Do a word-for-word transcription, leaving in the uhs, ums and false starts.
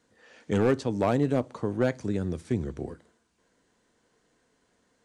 in order to line it up correctly on the fingerboard.